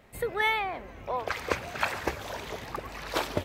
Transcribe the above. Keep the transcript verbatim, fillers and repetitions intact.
Swim! Oh.